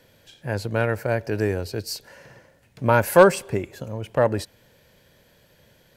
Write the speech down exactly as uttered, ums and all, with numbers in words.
As a matter of fact, it is. It's my first piece. I was probably